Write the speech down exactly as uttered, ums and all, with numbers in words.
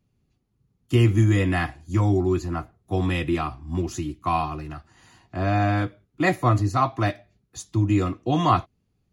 kevyenä, jouluisena komedia-musikaalina. Leffa on siis Apple Studion oma